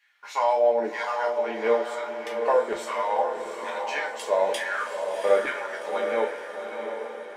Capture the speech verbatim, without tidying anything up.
saw I want to get a couple of Nelson carcass saw and a jig saw here, but I didn't want to get the Lee Nelson.